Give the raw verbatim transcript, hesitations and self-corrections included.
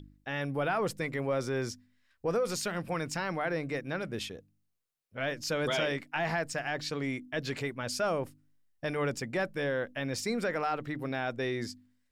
And what I was thinking was, is, well, there was a certain point in time where I didn't get none of this shit, right? So it's right. like I had to actually educate myself in order to get there. And it seems like a lot of people nowadays,